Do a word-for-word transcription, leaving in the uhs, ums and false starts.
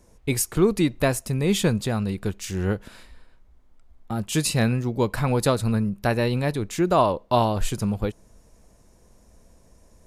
excluded destination 这样的一个值啊。之前如果看过教程的大家应该就知道哦是怎么回事。